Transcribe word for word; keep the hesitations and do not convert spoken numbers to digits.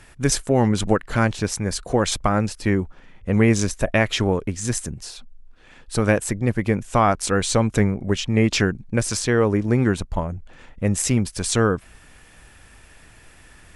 This form is what consciousness corresponds to and raises to actual existence, so that significant thoughts are something which nature necessarily lingers upon and seems to serve.